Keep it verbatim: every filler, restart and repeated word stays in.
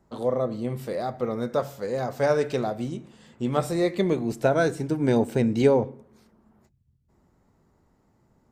gorra bien fea, pero neta fea, fea de que la vi. Y más allá de que me gustara, siento me ofendió.